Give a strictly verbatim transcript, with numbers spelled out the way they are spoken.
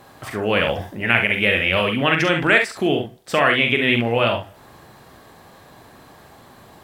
off your oil. You're not going to get any. Oh, you want to join BRICS? Cool. Sorry, you ain't getting any more oil.